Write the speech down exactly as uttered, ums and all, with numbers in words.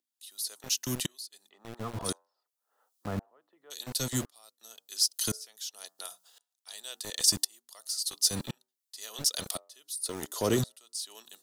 Q sieben Studios in Inning am Holz. Mein heutiger Interviewpartner ist Christian Gschneidner, einer der S E T-Praxisdozenten, der uns ein paar Tipps zur Recording-Situation im